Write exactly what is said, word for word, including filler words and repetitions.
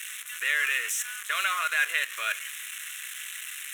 There it is. Don't know how that hit, but